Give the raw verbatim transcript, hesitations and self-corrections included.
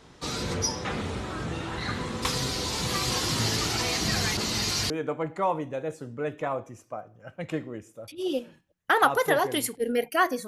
Dopo il Covid adesso il blackout in Spagna, anche questa. Sì. Ah, ma poi tra l'altro i supermercati so